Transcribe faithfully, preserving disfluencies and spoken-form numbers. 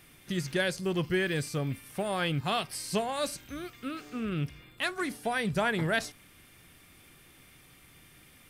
these guys a little bit in some fine hot sauce. Mm-mm-mm. Every fine dining restaurant